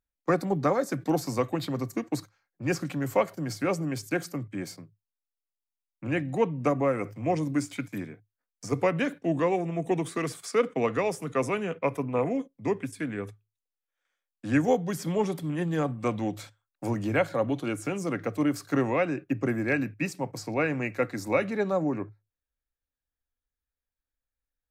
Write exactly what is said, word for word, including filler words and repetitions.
Поэтому давайте просто закончим этот выпуск несколькими фактами, связанными с текстом песен. Мне год добавят, может быть, четыре. За побег по Уголовному кодексу эр эс эф эс эр полагалось наказание от одного до пяти лет. Его, быть может, мне не отдадут. В лагерях работали цензоры, которые вскрывали и проверяли письма, посылаемые как из лагеря на волю,